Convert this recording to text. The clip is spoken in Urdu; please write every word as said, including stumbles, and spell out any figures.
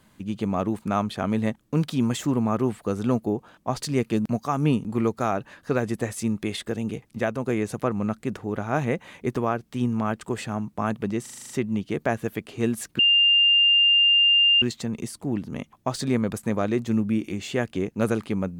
کے معروف نام شامل ہیں. ان کی مشہور و معروف غزلوں کو آسٹریلیا کے مقامی گلوکار خراج تحسین پیش کریں گے. یادوں کا یہ سفر منعقد ہو رہا ہے اتوار تین مارچ کو شام پانچ بجے سڈنی کے پیسیفک ہلز کرسچن اسکول میں. آسٹریلیا میں بسنے والے جنوبی ایشیا کے غزل کے مد